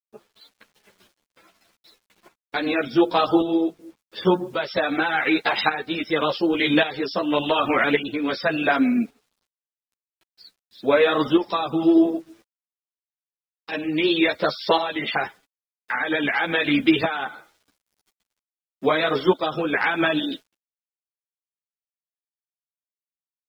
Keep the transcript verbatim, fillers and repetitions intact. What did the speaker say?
أن يرزقه حب سماع أحاديث رسول الله صلى الله عليه وسلم، ويرزقه النية الصالحة على العمل بها، ويرزقه العمل